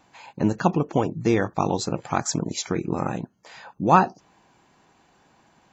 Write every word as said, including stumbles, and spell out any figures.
And the coupler point there follows an approximately straight line. Watt